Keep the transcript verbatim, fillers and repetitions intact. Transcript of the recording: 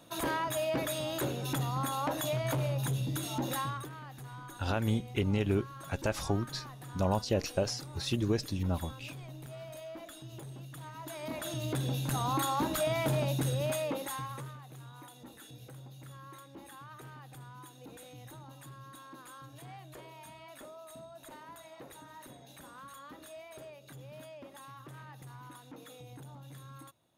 Rami est né le à Tafrout, dans l'Anti-Atlas, au sud-ouest du Maroc.